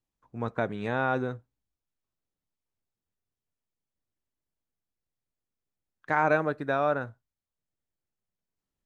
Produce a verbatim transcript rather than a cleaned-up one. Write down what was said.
uma caminhada. Caramba, que da hora.